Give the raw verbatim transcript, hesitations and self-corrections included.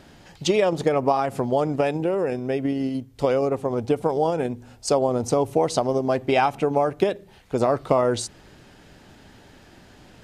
G M's going to buy from one vendor and maybe Toyota from a different one and so on and so forth. Some of them might be aftermarket because our cars